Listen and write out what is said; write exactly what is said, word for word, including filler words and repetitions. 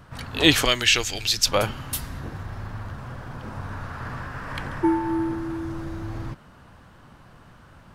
Ich freue mich schon auf OMSI zwei.